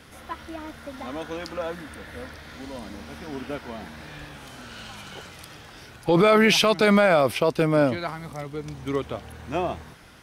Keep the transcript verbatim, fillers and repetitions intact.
خب ببینید شات میاد شات میاد. چه همین خرابه دروتا. نه.